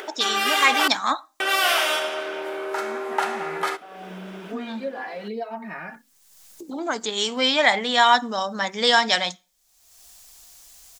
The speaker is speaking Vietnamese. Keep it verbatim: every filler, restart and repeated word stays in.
Có chị với hai đứa nhỏ. Quy với lại Leon hả? Đúng rồi chị, Quy với lại Leon rồi. Mà Leon dạo này